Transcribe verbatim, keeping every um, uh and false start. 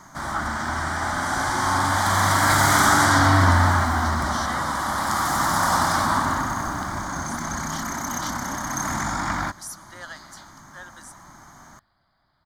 מסודרת.